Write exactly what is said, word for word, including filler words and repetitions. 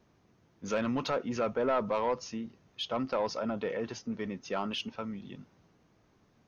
Seine Mutter Isabella Barozzi stammte aus einer der ältesten venezianischen Familien.